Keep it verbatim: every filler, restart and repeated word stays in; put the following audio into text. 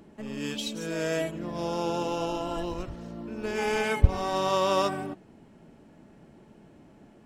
Y Señor, levanta